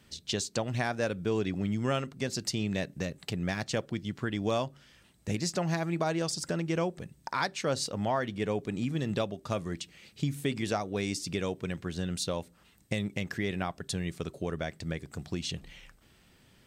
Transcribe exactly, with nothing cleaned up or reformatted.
just don't have that ability. When you run up against a team that, that can match up with you pretty well, they just don't have anybody else that's going to get open. I trust Amari to get open. Even in double coverage, he figures out ways to get open and present himself and, and create an opportunity for the quarterback to make a completion.